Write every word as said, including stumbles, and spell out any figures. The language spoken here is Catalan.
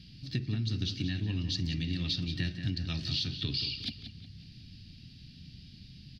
Té plans de destinar-ho a l'ensenyament i a la sanitat, entre d'altres sectors.